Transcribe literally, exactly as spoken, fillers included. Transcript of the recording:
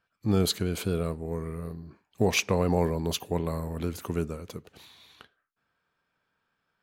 nu ska vi fira vår årsdag imorgon och skåla och livet går vidare typ.